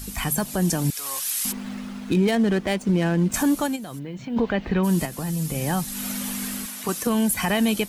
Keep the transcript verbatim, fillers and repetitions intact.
다섯 번 정도. 일 년으로 따지면 천 건이 넘는 신고가 들어온다고 하는데요. 보통 사람에게